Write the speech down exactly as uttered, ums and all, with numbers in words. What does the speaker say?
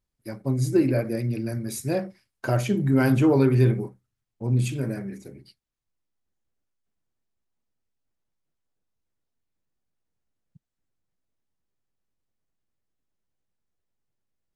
Yapmanızı da ileride engellenmesine karşı bir güvence olabilir bu. Onun için önemli tabii ki.